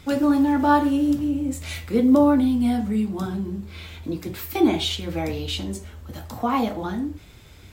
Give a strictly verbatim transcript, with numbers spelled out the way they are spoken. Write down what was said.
Wiggling our bodies. Good morning, everyone. And you could finish your variations with a quiet one.